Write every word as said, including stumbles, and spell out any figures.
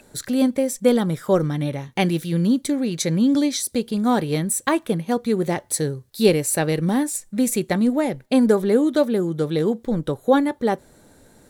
los clientes de la mejor manera. And if you need to reach an English-speaking audience, I can help you with that too. ¿Quieres saber más? Visita mi web en w w w punto juana plata